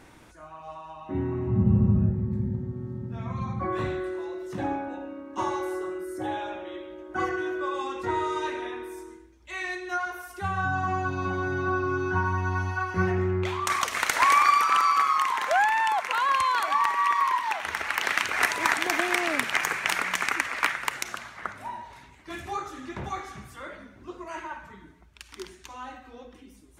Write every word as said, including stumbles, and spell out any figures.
Good fortune, good fortune, sir. Look what I have for you. Here's five gold pieces.